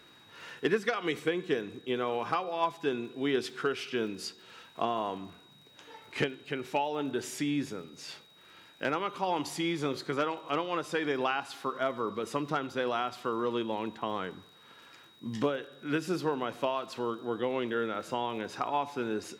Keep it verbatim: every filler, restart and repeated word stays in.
It just got me thinking, you know, how often we as Christians um, can can fall into seasons. And I'm going to call them seasons because I don't I don't want to say they last forever, but sometimes they last for a really long time. But this is where my thoughts were, were going during that song, is how often is